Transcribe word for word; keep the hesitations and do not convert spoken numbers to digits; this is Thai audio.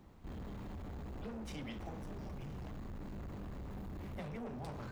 เรื่องชีวิตพวกผมนี่อย่างที่ผมบอกอะ